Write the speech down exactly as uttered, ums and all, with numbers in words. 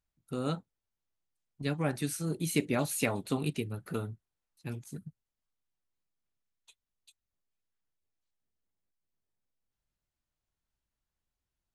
歌，要不然就是一些比较小众一点的歌，这样子。